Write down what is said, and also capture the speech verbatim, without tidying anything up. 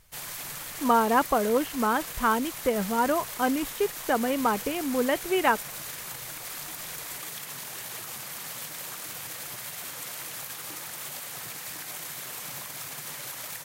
મારા પડોશમાં સ્થાનિક તહેવારો અનિશ્ચિત સમય માટે મુલતવી રાખ.